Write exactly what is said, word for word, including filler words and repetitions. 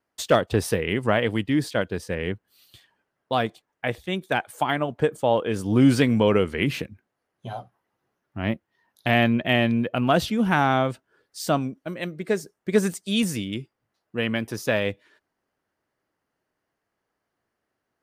start to save, right? If we do start to save, like, I think that final pitfall is losing motivation. Yeah. Right. And, and unless you have some, I mean, because, because it's easy, Raymond, to say,